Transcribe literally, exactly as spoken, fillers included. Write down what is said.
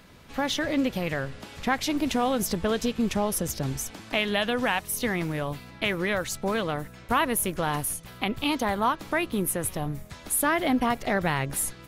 pressure indicator, traction control and stability control systems, a leather-wrapped steering wheel, a rear spoiler, privacy glass, an anti-lock braking system, side impact airbags,